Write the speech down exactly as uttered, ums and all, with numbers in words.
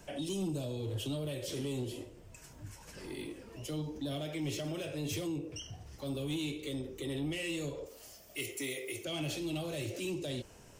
linda obra, es una obra de excelencia. Eh, yo la verdad que me llamó la atención cuando vi que en, que en el medio este, estaban haciendo una obra distinta y